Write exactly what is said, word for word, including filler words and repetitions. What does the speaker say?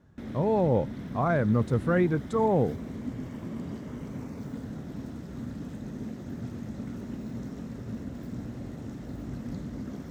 Oh, I am not afraid at all.